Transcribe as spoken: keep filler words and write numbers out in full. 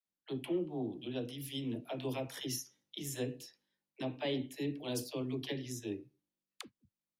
Le tombeau de la divine adoratrice Iset n'a pas été pour l'instant localisé.